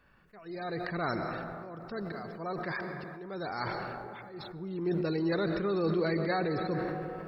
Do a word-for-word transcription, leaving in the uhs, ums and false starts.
ka ciyaari karaan hortagga falalka xadgudubnimada ah waxa isugu yimid dhalinyaro tiradoodu ay gaadhayso